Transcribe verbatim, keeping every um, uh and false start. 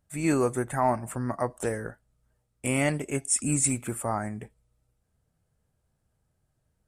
view of the town from up there, and it's easy to find.